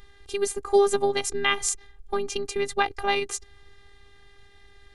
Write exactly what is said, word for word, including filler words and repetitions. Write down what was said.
He was the cause of all this mess, pointing to his wet clothes.